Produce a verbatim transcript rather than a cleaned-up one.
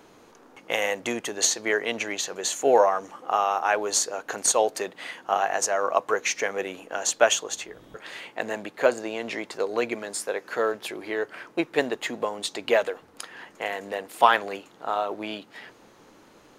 And due to the severe injuries of his forearm, uh, I was uh, consulted uh, as our upper extremity uh, specialist here. And then because of the injury to the ligaments that occurred through here, we pinned the two bones together. And then finally, uh, we